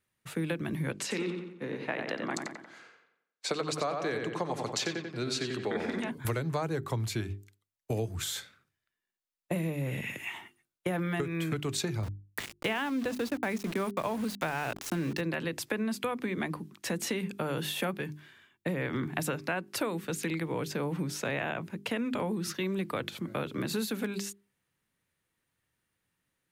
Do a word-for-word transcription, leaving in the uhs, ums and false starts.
føle, at man hører til øh, her i Danmark. Så lad mig starte der. Du kommer fra Them nede ved Silkeborg. Ja. Hvordan var det at komme til Aarhus? Øh, jamen... Hørte du til her? Ja, men det synes jeg faktisk, jeg gjorde, for Aarhus var sådan den der lidt spændende storby, man kunne tage til og shoppe. Øhm, altså, der er et tog fra Silkeborg til Aarhus, så jeg har kendt Aarhus rimelig godt. Og, men jeg synes selvfølgelig,